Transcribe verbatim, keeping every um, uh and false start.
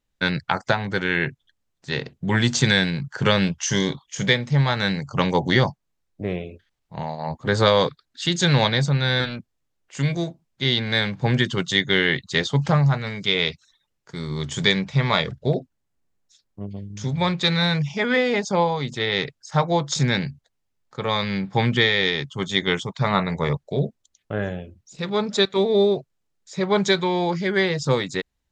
악당들을 이제 물리치는 그런 주, 주된 테마는 그런 거고요. 네. 어, 그래서 시즌 일에서는 중국에 있는 범죄 조직을 이제 소탕하는 게 그 주된 테마였고, 두 음, 번째는 해외에서 이제 사고 치는 그런 범죄 조직을 소탕하는 거였고, 네. 세 번째도, 세 번째도 해외에서 이제